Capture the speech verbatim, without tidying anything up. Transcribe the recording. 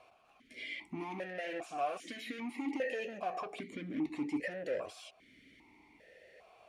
Nehmen Mails raus, der Film fiel dagegen bei Publikum und Kritikern durch.